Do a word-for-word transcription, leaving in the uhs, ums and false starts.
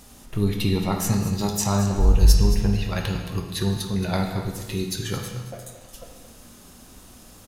Durch die gewachsenen Umsatzzahlen wurde es notwendig, weitere Produktions- und Lagerkapazität zu schaffen.